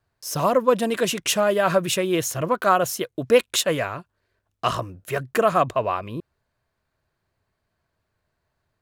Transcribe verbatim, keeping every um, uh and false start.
सार्वजनिकशिक्षायाः विषये सर्वकारस्य उपेक्षया अहं व्यग्रः भवामि।